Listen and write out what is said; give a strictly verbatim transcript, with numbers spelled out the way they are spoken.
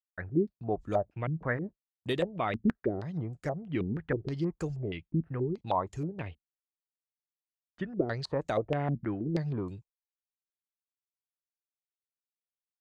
Bạn biết một loạt mánh khóe để đánh bại tất cả những cám dỗ trong thế giới công nghệ kết nối mọi thứ này. Chính bạn sẽ tạo ra đủ năng lượng.